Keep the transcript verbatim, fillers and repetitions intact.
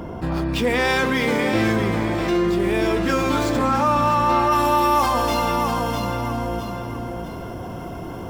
Carry you till you're strong.